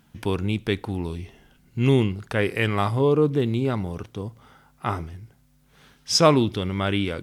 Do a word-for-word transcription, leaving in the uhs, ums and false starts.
por ni peculoi, nun cae en la horo de nia morto. Amen. Saluton Maria,